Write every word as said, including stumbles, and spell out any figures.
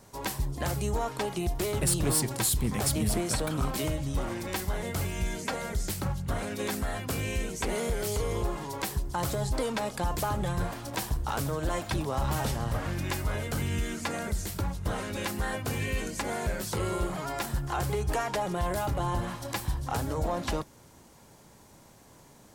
Now the work with the baby. Exclusive to spinx music dot com. My business, minding my business. Yeah. I just did my cabana. I don't like you wahala. Minding my business, minding my business. Yeah. I dey gather my rubber. I don't want your